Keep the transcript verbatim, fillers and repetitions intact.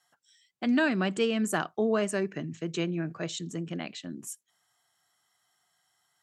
And no, my D Ms are always open for genuine questions and connections.